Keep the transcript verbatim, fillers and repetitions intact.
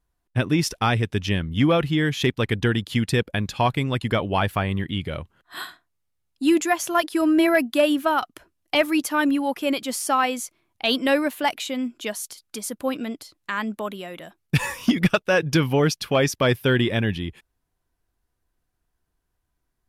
At least I hit the gym. You out here, shaped like a dirty Q-tip and talking like you got Wi-Fi in your ego. You dress like your mirror gave up. Every time you walk in, it just sighs. Ain't no reflection, just disappointment and body odor. You got that divorced twice by thirty energy.